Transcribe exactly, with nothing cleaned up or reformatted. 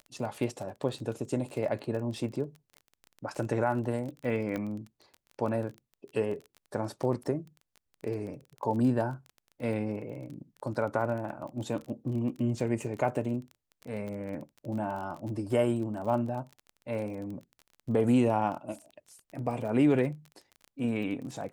es la fiesta después. Entonces tienes que alquilar un sitio bastante grande, eh, poner eh, transporte, eh, comida, eh, contratar un, un, un servicio de catering, eh, una, un D J, una banda, eh, bebida en barra libre, y o sea,